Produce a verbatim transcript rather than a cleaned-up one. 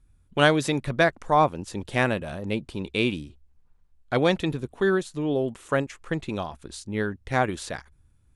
When I was in Quebec province in Canada in eighteen eighty, I went into the queerest little old French printing office near Tadoussac.